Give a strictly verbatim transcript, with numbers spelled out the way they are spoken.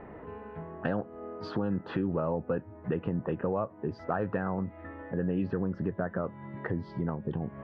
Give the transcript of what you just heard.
I don't swim too well, but they can, they go up, they dive down, and then they use their wings to get back up, because, you know, they don't